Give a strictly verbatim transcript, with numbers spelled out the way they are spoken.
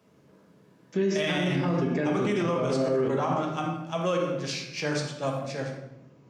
Please tell me how to get I'm gonna give you a little bit of script, but I'm, I'm, I'm really gonna just share some stuff and share some